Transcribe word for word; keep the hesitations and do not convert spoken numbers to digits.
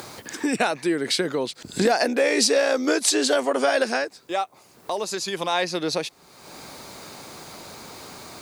Ja, tuurlijk, sukkels. Ja, en deze mutsen zijn voor de veiligheid? Ja, alles is hier van ijzer, dus als je...